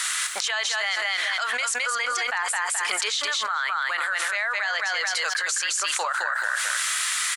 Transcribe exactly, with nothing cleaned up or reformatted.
Judge, then, of Miss Belinda Bassett's condition of mind when her fair relative took her seat before her.